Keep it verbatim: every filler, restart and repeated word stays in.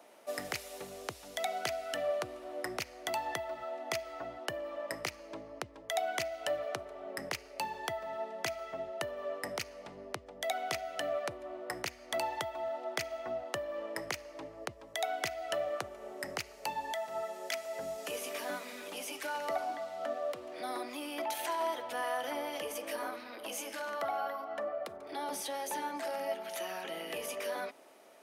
Stress, I'm good without it. Easy come.